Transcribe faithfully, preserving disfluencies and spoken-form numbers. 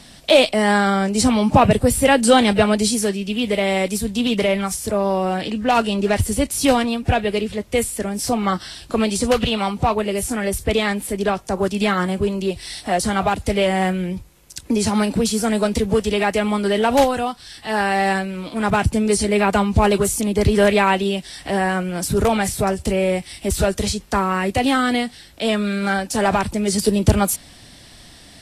E eh, diciamo un po' per queste ragioni abbiamo deciso di, dividere, di suddividere il nostro il blog in diverse sezioni, proprio che riflettessero, insomma, come dicevo prima, un po' quelle che sono le esperienze di lotta quotidiane, quindi eh, c'è una parte le, diciamo in cui ci sono i contributi legati al mondo del lavoro, ehm, una parte invece legata un po' alle questioni territoriali ehm, su Roma e su altre, e su altre città italiane, e c'è la parte invece sull'internazionale.